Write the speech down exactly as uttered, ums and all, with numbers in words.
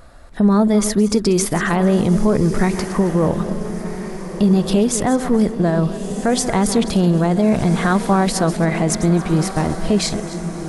From all this we deduce the highly important practical rule. In a case of Whitlow, first ascertain whether and how far sulfur has been abused by the patient.